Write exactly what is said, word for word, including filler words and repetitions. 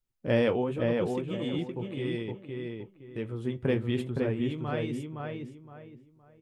É, hoje eu não É, hoje consegui eu não ir consegui ir porque porque teve os imprevistos aí, mas,